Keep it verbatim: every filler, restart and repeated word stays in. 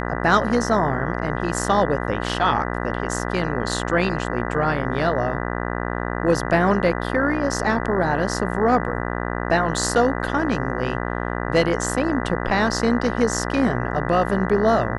about his arm, and he saw with a shock that his skin was strangely dry and yellow, was bound a curious apparatus of rubber, bound so cunningly that it seemed to pass into his skin above and below.